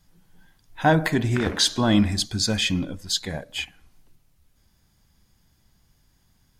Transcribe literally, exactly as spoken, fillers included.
How could he explain his possession of the sketch?